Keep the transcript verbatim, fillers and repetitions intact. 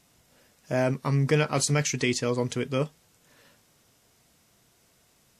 Um, I'm going to add some extra details onto it though.